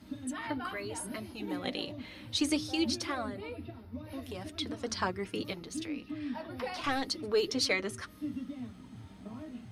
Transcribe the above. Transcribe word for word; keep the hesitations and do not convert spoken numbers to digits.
Her grace and humility. She's a huge talent and gift to the photography industry. I can't wait to share this